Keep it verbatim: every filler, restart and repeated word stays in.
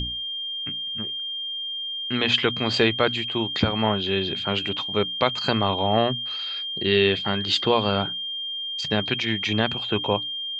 Mais je le conseille pas du tout, clairement. J'ai, j'ai- enfin, je le trouvais pas très marrant. Et enfin, l'histoire, euh, c'était un peu du, du n'importe quoi.